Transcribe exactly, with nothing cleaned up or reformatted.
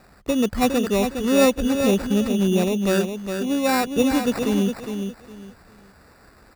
Then the peasant-dress flew open the casement and the yellow bird flew out into the sea.